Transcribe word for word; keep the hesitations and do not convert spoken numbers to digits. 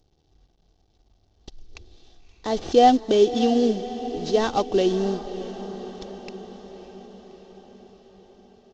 Akiem kpei iu jia oklo iu.